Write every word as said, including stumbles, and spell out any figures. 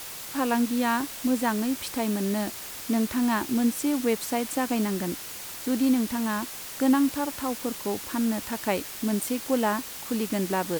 फालांगिया मोजाङै फिथाइ मोननो, नोंथाङा मोनसे वेबसाइट जागायनांगोन, जुदि नोंथाङा गोनांथार थावफोरखौ फान्नो थाखाय मोनसे गला खुलिगोनब्लाबो।